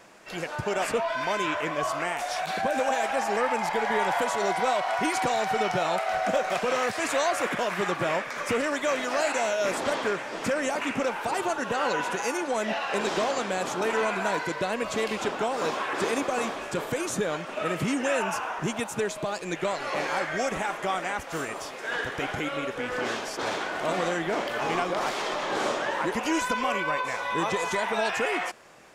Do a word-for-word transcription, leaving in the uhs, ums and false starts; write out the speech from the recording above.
He had put up money in this match. By the way, I guess Lerman's going to be an official as well. He's calling for the bell, but our official also called for the bell. So here we go. You're right, uh, Spectre. Teriyaki put up five hundred dollars to anyone in the gauntlet match later on tonight, the Diamond Championship Gauntlet, to anybody to face him, and if he wins, he gets their spot in the gauntlet. And I would have gone after it, but they paid me to be here instead. Oh, well, there you go. I mean, I, I could use the money right now. You're a jack of all trades.